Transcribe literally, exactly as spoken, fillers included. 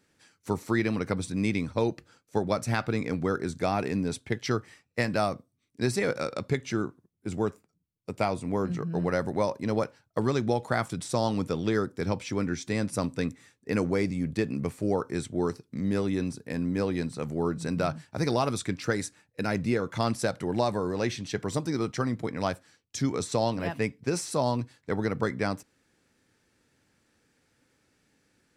for freedom, when it comes to needing hope for what's happening and where is God in this picture. And uh, they say a, a picture is worth a thousand words mm-hmm. or, or whatever. Well, you know what? A really well-crafted song with a lyric that helps you understand something in a way that you didn't before is worth millions and millions of words. And uh, I think a lot of us can trace an idea or concept or love or a relationship or something that was a turning point in your life to a song. And yep. I think this song that we're going to break down